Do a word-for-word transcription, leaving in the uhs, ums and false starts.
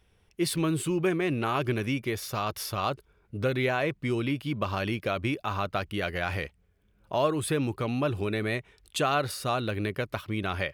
اس منصوبے میں ناگ ندی کے ساتھ ساتھ دریائے پیولی کی بحالی کا بھی احاطہ کیا گیا ہے اور اسے مکمل ہونے میں چار سال لگنے کا تخمینہ ہے۔